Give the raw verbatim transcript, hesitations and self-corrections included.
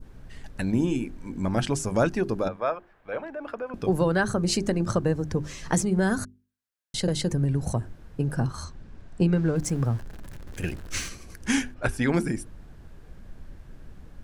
אני ממש לא סבלתי אותו בעבר, והיום אני די מחבב אותו. ובעונה החמישית אני מחבב אותו. אז ממה שרשת המלוכה, אם כך, אם הם לא יוצאים רע? תראי, הסיום הזה